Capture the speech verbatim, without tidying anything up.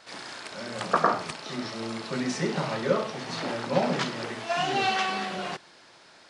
euh, que je connaissais par ailleurs professionnellement et avec qui euh,